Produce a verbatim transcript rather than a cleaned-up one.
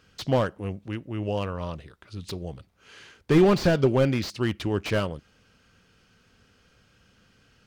smart when we, we want her on here because it's a woman. They once had the Wendy's three-tour challenge.